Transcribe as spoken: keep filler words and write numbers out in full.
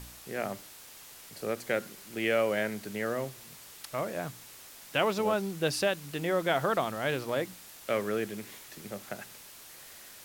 Yeah. So that's got Leo and De Niro. Oh, yeah. That was the one, the set De Niro got hurt on, right? His leg? Oh, really? Didn't, didn't know that.